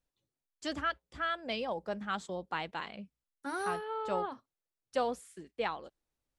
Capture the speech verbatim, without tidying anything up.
就是他他没有跟他说拜拜，啊、他就就死掉了。